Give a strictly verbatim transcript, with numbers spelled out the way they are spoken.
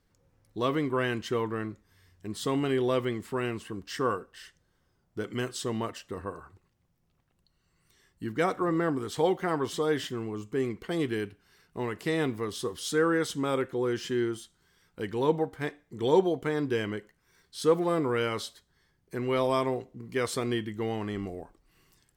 loving grandchildren, and so many loving friends from church that meant so much to her. You've got to remember this whole conversation was being painted on a canvas of serious medical issues, a global pa- global pandemic, civil unrest, and well, I don't guess I need to go on anymore.